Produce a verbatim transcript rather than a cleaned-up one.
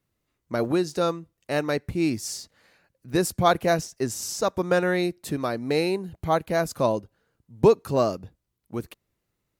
my wisdom, and my peace. This podcast is supplementary to my main podcast called Book Club with